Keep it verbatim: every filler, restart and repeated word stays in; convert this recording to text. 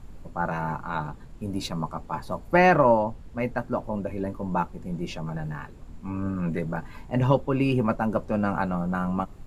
para uh, hindi siya makapasok. Pero may tatlo akong dahilan kung bakit hindi siya mananalo. Mm, 'di ba? And hopefully matanggap 'to ng ano ng